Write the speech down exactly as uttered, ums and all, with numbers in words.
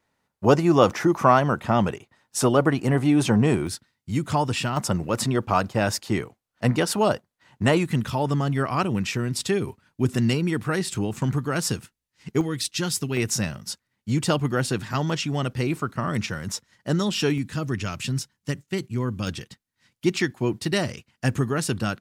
Whether you love true crime or comedy, celebrity interviews or news, you call the shots on what's in your podcast queue. And guess what? Now you can call them on your auto insurance too with the Name Your Price tool from Progressive. It works just the way it sounds. You tell Progressive how much you want to pay for car insurance, and they'll show you coverage options that fit your budget. Get your quote today at progressive dot